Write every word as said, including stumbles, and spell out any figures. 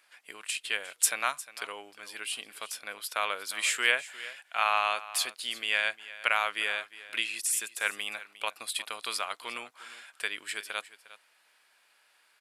je určitě cena, kterou meziroční inflace neustále zvyšuje. A třetím je právě blížící se termín platnosti tohoto zákonu, který už je teda